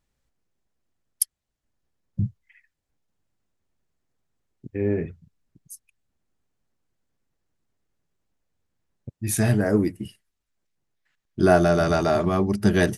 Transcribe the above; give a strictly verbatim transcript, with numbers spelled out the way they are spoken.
ايه دي سهلة أوي دي. لا لا لا لا لا بقى برتغالي.